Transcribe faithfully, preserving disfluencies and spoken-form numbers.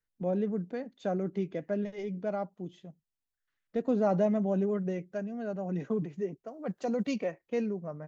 बॉलीवुड पे चलो ठीक है, पहले एक बार आप पूछो। देखो ज्यादा मैं बॉलीवुड देखता नहीं हूँ, मैं ज्यादा हॉलीवुड ही देखता हूँ, बट चलो ठीक है, खेल लूंगा मैं।